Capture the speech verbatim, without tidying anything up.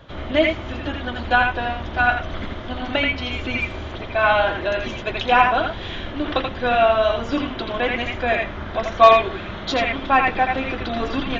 Днес нещата моменти се така изсветлява, но пък Лазурното море днес е по-скоро черно. Това е така, тъй като Лазурният